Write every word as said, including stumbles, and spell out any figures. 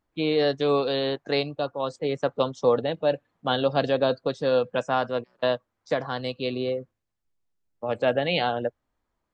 कि जो ट्रेन का कॉस्ट है ये सब तो हम छोड़ दें, पर मान लो हर जगह कुछ प्रसाद वगैरह चढ़ाने के लिए बहुत ज्यादा नहीं, आ, मतलब